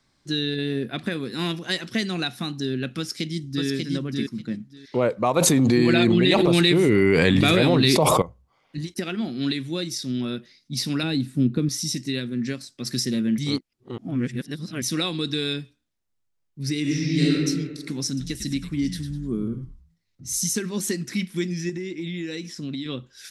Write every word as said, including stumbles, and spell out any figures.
De... Après, ouais. non, après, non, la fin de la post-crédit de, post de Noble, de... cool, quand même. Ouais, bah en fait, c'est une des voilà, meilleures parce les... qu'elle lit bah vraiment ouais, l'histoire, quoi. Littéralement, on les voit, ils sont, euh, ils sont là, ils font comme si c'était les Avengers, parce que c'est les Avengers. Mmh. Ils sont là en mode... Euh... Vous avez vu, il y a un type qui commence à nous casser les couilles et tout. Euh... Si seulement Sentry pouvait nous aider, et lui, là, avec son livre.